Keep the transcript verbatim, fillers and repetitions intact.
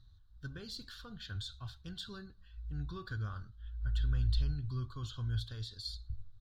The basic functions of insulin and glucagon are to maintain glucose homeostasis.